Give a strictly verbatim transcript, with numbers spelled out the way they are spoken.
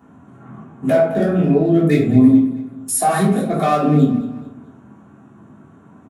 doctor ਨੂਰ ਬੇਗਮ ਸਾਹਿਤ ਅਕਾਦਮੀ